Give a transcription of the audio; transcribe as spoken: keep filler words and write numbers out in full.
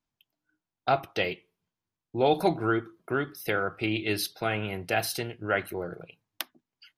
Update: Local group group therapy is playing in Destin regularly.